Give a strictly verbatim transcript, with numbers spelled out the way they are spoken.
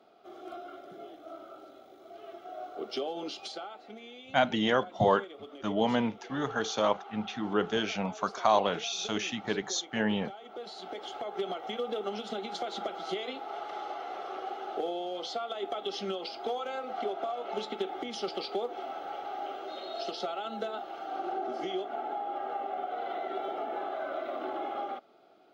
At the airport, the woman threw herself into revision for college so she could experience Ο Σάλαχ πάντως είναι ο σκόρερ και ο ΠΑΟΚ βρίσκεται πίσω στο σκορ στο σαράντα δύο.